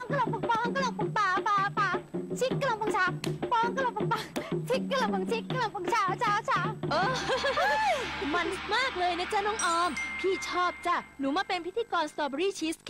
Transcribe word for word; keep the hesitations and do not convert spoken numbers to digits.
kelompok pong kelompok pa pa pa cik kelompok cha pong kelompok pa cik kelompok cik kelompok cha cha chaเออมันมากเลยนะจ๊ะน้องออมพี่ชอบจ้ะหนูมาเป็นพิธีกรสตรอเบอรี่ชีส